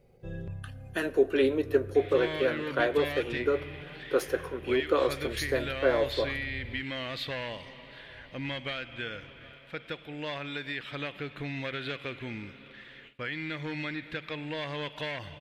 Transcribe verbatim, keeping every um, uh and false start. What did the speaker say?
Ein Problem mit dem proprietären Treiber verhindert, dass der Computer aus dem Standby aufwacht. فاتقوا الله الذي خلقكم ورزقكم فإنه من اتقى الله وقاه